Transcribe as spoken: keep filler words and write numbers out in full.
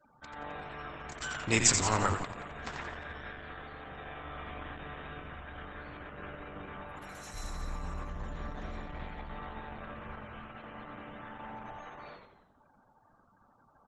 Need some armor.